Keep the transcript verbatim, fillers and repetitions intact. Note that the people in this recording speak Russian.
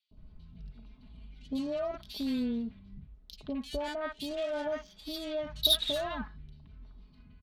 Смерти! Чемпионат мира Россия США!